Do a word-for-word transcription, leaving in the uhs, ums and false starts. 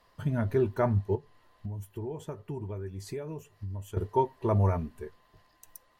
En aquel campo, monstruosa turba de lisiados nos cercó clamorante.